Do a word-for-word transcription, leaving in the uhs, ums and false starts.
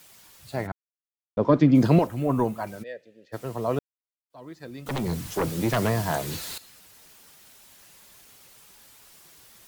ใช่ครับแล้วก็จริงๆทั้งหมดทั้งมวลรวมกันแล้วเนี่ยจริงๆเชฟเป็นคนเล่าเรื่อง storytelling ก็เป็นส่วนหนึ่งที่ทำให้อาหาร